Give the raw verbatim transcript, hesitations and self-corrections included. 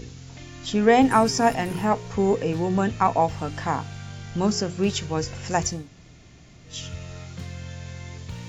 She ran outside and helped pull a woman out of her car, most of which was flattened.